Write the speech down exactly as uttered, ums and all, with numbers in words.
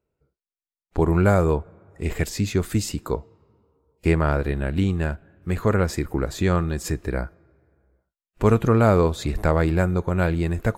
Por un lado, ejercicio físico, quema adrenalina, mejora la circulación, etcétera. Por otro lado, si está bailando con alguien, está